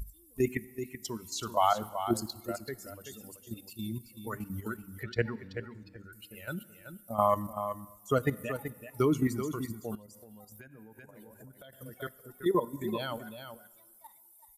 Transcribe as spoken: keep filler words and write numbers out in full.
they could they could sort of survive losing some draft picks as much as almost any team or any year contender contender contender can. Um, um, so I think that, so I think that those reasons those first and foremost, then the local level, and the fact that like their payroll even now now